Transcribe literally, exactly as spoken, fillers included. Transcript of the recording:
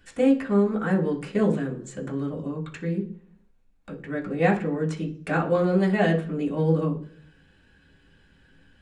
"If they come, I will kill them," said the little oak tree. But directly afterwards he got one on the head from the old oak.